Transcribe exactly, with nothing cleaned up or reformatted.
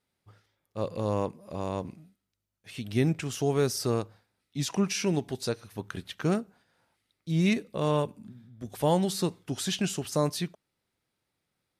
а, а, а, хигиените условия са изключително под всякаква критика и а, буквално са токсични субстанции,